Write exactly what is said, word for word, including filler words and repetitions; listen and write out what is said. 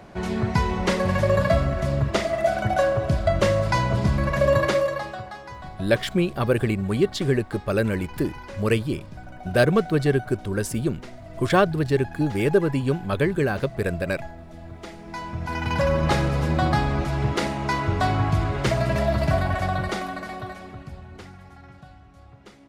லக்ஷ்மி அவர்களின் முயற்சிகளுக்கு பலனளித்து முறையே தர்மத்வஜருக்கு துளசியும் குஷாத்வஜருக்கு வேதவதியும் மகள்களாகப் பிறந்தனர்.